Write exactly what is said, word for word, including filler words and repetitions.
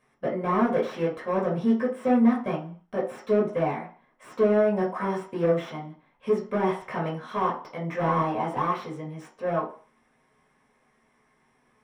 But now that she had told him, he could say nothing, but stood there, staring across the ocean, his breath coming hot and dry as ashes in his throat.